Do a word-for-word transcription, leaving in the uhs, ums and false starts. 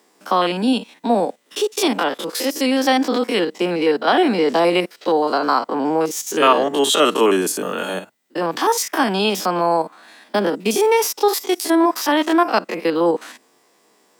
代わりにもうキッチンから直接ユーザーに届けるっていう意味で言うとある意味でダイレクトだなと思いつつ、いや本当おっしゃる通りですよね。でも確かにそのなんだろうビジネスとして注目されてなかったけど